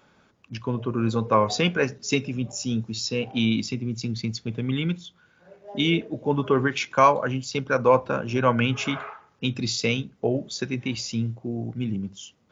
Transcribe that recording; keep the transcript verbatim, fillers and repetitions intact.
de condutor horizontal sempre é cento e vinte e cinco e cento e vinte e cinco e cento e cinquenta milímetros, e o condutor vertical a gente sempre adota geralmente entre cem ou setenta e cinco milímetros.